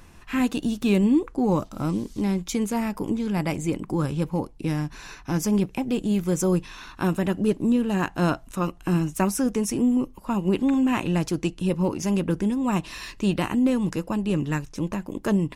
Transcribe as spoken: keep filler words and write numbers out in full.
Hai cái ý kiến của uh, chuyên gia cũng như là đại diện của Hiệp hội uh, uh, Doanh nghiệp ép đê i vừa rồi, uh, và đặc biệt như là uh, phó, uh, giáo sư tiến sĩ khoa học Nguyễn Mại là Chủ tịch Hiệp hội Doanh nghiệp Đầu tư nước ngoài thì đã nêu một cái quan điểm là chúng ta cũng cần